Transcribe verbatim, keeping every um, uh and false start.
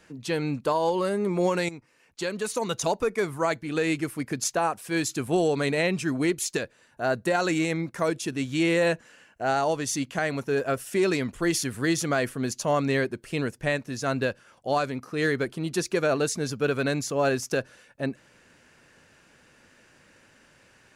Jim Dolan. Morning, Jim. Just on the topic of rugby league, if we could start first of all, I mean, Andrew Webster, uh, Dally M Coach of the Year, uh, obviously came with a, a fairly impressive resume from his time there at the Penrith Panthers under Ivan Cleary. But can you just give our listeners a bit of an insight as to... and